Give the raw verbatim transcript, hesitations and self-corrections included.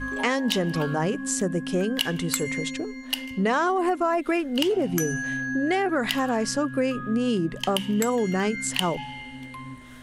"And, gentle knight," said the king unto Sir Tristram, "now have I great need of you. Never had I so great need of no knight's help."